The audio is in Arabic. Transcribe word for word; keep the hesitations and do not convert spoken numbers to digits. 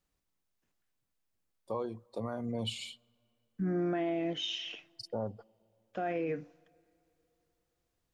طيب تمام ماشي. ماشي. استنى. طيب.